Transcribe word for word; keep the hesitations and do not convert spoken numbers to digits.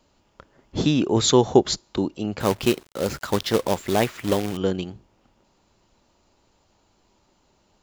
he also hopes to inculcate A culture of lifelong learning